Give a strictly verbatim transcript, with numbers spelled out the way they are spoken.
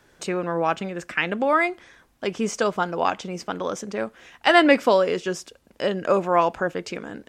too, and we're watching it is kind of boring, like, he's still fun to watch and he's fun to listen to. And then Mick Foley is just an overall perfect human.